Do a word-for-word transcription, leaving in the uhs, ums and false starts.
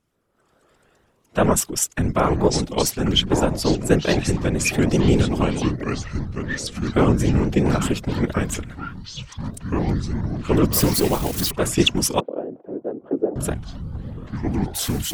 Damaskus, Embargo und ausländische Besatzung sind ein Hindernis für die Minenräumung. Hören Sie nun die Nachrichten im Einzelnen. Revolutionsoberhaupt, das Sieg muss auch präsent sein.